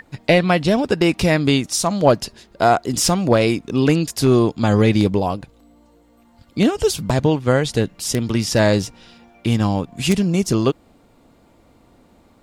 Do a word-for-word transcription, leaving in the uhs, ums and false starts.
And my gem of the day can be somewhat, uh, in some way, linked to my radio blog. You know this Bible verse that simply says, you know, you don't need to look